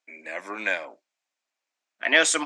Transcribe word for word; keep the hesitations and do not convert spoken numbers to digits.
Never know. I know some